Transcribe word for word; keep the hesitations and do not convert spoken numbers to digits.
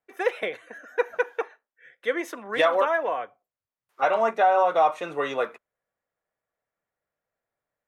thing. Give me some real yeah, dialogue. I don't like dialogue options where you like